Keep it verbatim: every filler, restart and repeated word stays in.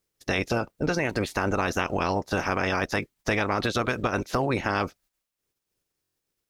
data. It doesn't have to be standardized that well to have A I take, take advantage of it, but until we have